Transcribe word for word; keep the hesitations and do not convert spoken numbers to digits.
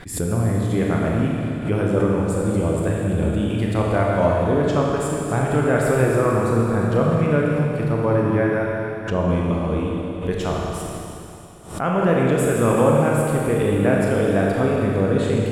بیست و نه هجری قمری یا هزار و نهصد و یازده میلادی این کتاب در قاهره به چاپ رسید. همینطور در سال هزار و نهصد و پنجاه میلادی هم کتاب بار دیگر در جامعه بهایی به چاپ رسید. اما در اینجا سزاوار هست که به علت یا علت‌های نگارش این